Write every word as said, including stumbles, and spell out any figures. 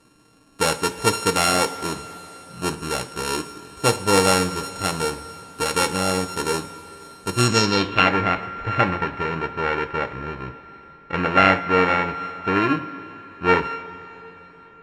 that they took it out would, would be upgrade. Plus Verlaine's is kind of dead right now, so they, if even they probably have to spend another game before they put up the movie. And the last Verlaine three was